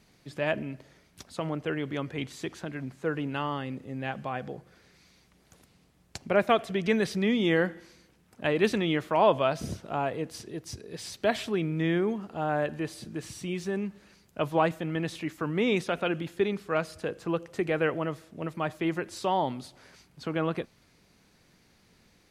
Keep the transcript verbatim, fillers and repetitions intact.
use that, and Psalm one thirty will be on page six hundred thirty-nine in that Bible. But I thought to begin this new year, uh, it is a new year for all of us. Uh, it's it's especially new uh, this this season of life and ministry for me. So I thought it'd be fitting for us to to look together at one of one of my favorite psalms. So we're going to look at